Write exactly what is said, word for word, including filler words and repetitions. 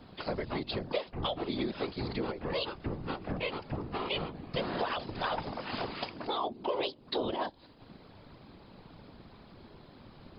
Clever creature. Oh, what do you think he's doing? Oh, great tuna.